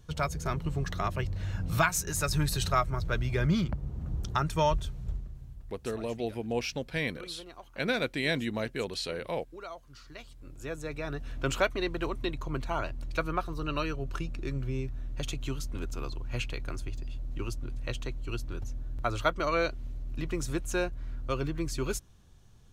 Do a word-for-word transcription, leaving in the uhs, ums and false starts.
Staatsexamenprüfung Strafrecht. Was ist das höchste Strafmaß bei Bigamie? Antwort: what their level of emotional pain is. And then at the end you might be able to say, oh. Oder auch einen schlechten, sehr, sehr gerne. Dann schreibt mir den bitte unten in die Kommentare. Ich glaube, wir machen so eine neue Rubrik irgendwie, Hashtag Juristenwitz oder so. Hashtag, ganz wichtig. Juristenwitz. Hashtag Juristenwitz. Also schreibt mir eure Lieblingswitze, eure Lieblingsjuristen.